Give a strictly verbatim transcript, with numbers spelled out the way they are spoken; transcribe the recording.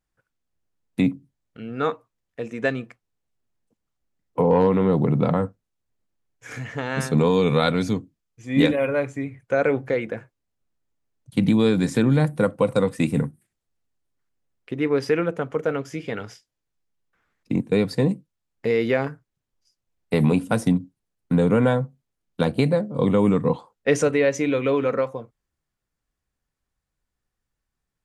Sí. No, el Titanic. Oh, no me acordaba. Me sonó raro eso. Sí, la Ya. verdad, sí, está rebuscadita. ¿Qué tipo de de células transportan oxígeno? ¿Qué tipo de células transportan oxígenos? ¿Sí? ¿Te doy opciones? Eh, ya, Es muy fácil. ¿Neurona, plaqueta o glóbulo rojo? eso te iba a decir, los glóbulos rojos.